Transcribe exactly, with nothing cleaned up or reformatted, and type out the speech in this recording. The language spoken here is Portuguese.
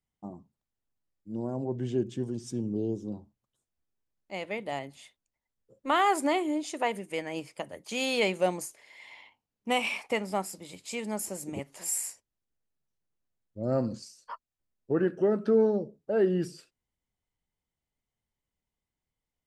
Ah, não é um objetivo em si mesmo. É verdade. Mas, né, a gente vai vivendo aí cada dia e vamos, né, tendo os nossos objetivos, nossas metas. Vamos. Por enquanto, é isso.